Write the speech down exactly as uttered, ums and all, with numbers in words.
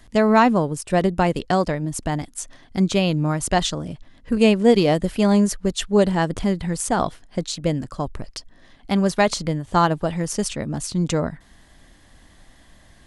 Their arrival was dreaded by the elder Miss Bennets, and Jane more especially, who gave Lydia the feelings which would have attended herself had she been the culprit, and was wretched in the thought of what her sister must endure.